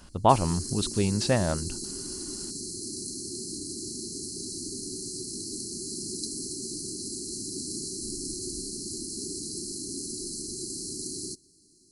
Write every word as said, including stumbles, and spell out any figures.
The bottom was clean sand.